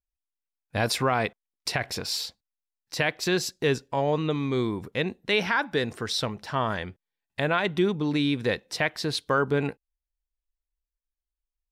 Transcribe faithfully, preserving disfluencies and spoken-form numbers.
That's right, Texas. Texas is on the move, and they have been for some time. And I do believe that Texas bourbon